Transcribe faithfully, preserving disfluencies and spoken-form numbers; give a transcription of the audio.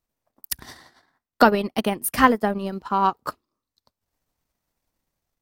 going against Caledonian Park.